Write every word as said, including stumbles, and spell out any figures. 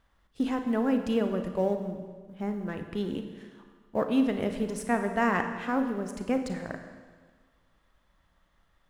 He had no idea where the golden hen might be, or even if he discovered that, how he was to get to her.